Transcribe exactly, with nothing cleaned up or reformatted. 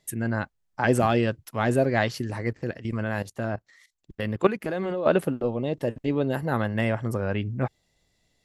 ان انا عايز اعيط وعايز ارجع اعيش الحاجات القديمه اللي انا عشتها. لان كل الكلام اللي هو قاله في الاغنيه تقريبا ان احنا عملناه واحنا صغيرين.